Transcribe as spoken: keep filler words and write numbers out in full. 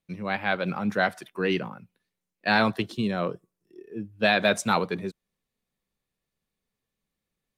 who I have an undrafted grade on. And I don't think, you know, that that's not within his.